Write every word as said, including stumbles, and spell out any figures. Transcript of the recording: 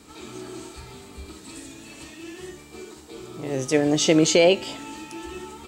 He's doing the shimmy shake.